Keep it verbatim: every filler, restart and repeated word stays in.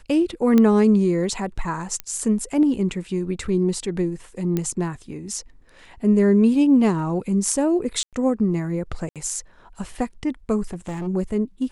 Eight or nine years had passed since any interview between Mister Booth and Miss Matthews, and their meeting now in so extraordinary a place affected both of them with an